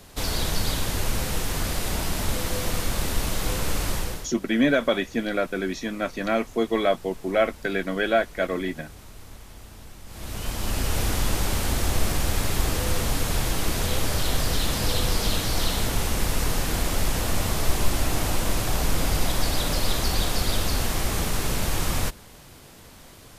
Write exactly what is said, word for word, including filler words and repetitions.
Su primera aparición en la televisión nacional fue con la popular telenovela Carolina.